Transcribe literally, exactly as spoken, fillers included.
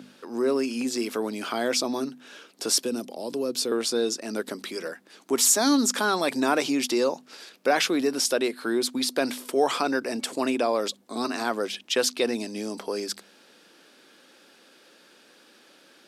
really easy for when you hire someone to spin up all the web services and their computer, which sounds kind of like not a huge deal, but actually we did the study at Cruise. We spend four hundred twenty dollars on average just getting a new employee's